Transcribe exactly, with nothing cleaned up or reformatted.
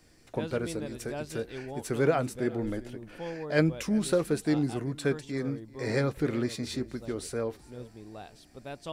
comparison. It's a, it's, a, it's a very unstable metric. And true self-esteem is rooted in a healthy relationship with yourself.